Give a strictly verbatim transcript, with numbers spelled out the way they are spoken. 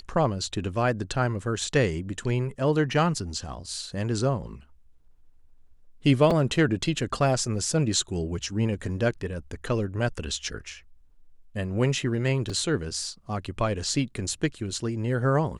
promised to divide the time of her stay between Elder Johnson's house and his own. He volunteered to teach a class in the Sunday school which Rena conducted at the Colored Methodist Church, and when she remained to service, occupied a seat conspicuously near her own.